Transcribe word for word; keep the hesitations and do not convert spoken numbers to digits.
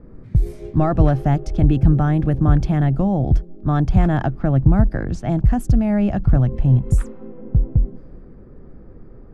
Marble effect can be combined with Montana Gold, Montana acrylic markers, and customary acrylic paints.